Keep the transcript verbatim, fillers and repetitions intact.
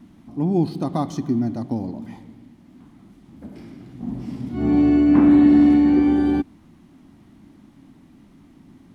Luvusta kaksikymmentäkolme.